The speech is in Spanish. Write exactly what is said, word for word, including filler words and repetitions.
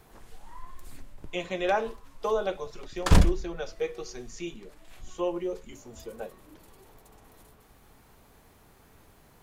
En general, toda la construcción luce un aspecto sencillo, sobrio y funcional.